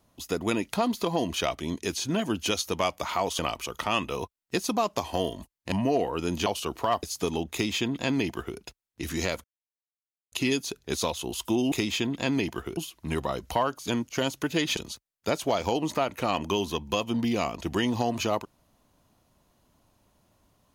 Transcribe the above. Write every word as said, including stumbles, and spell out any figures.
that when it comes to home shopping, it's never just about the house or condo. It's about the home, and more than just or property. It's the location and neighborhood. If you have kids, it's also school, location, and neighborhoods, nearby parks, and transportations. That's why Homes dot com goes above and beyond to bring home shoppers